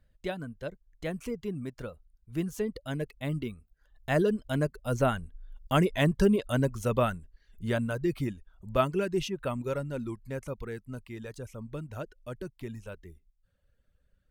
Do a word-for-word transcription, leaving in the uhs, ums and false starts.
त्यानंतर त्यांचे तीन मित्र विन्सेंट अनक ॲंडिंग, ॲलन अनक अजान आणि अँथनी अनक जबान यांना देखील बांगलादेशी कामगारांना लुटण्याचा प्रयत्न केल्याच्या संबंधात अटक केली जाते.